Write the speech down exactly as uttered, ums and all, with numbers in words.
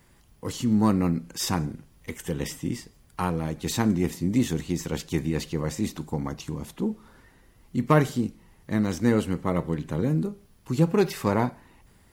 όχι μόνον σαν εκτελεστής, αλλά και σαν διευθυντής ορχήστρας και διασκευαστής του κομματιού αυτού, υπάρχει ένας νέος με πάρα πολύ ταλέντο που για πρώτη φορά